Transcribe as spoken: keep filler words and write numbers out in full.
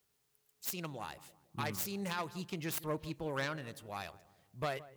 Seen him live. Mm-hmm. I've seen how he can just throw people around, and it's wild. But